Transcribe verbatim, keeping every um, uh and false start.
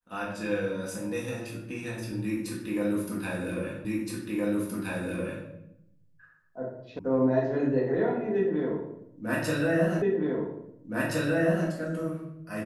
आज संडे है, छुट्टी है, छुट्टी छुट्टी का लुत्फ उठाया जा रहा है, छुट्टी का लुत्फ उठाया जा रहा है। अच्छा, तो मैच वैच देख रहे हो नहीं देख रहे हो? मैच चल रहा है यार। देख रहे हो? मैच चल रहा है यार आजकल तो।